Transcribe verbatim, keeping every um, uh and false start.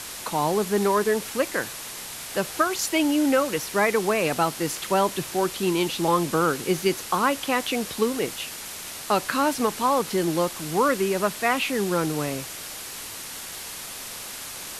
Call of the northern flicker. The first thing you notice right away about this twelve to fourteen inch long bird is its eye-catching plumage. A cosmopolitan look worthy of a fashion runway.